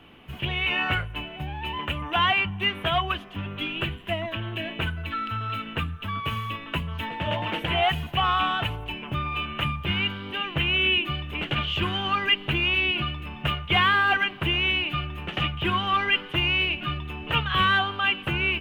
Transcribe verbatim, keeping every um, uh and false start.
clear. The right is ours to defend. So steadfast, victory is a surety, guarantee, security.